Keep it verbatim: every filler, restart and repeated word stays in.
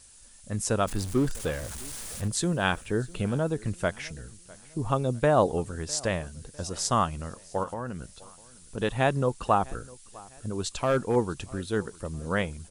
and set up his booth there, and soon after came another confectioner, who hung a bell over his stand as a sign or, or ornament, but it had no clapper, and it was tarred over to preserve it from the rain.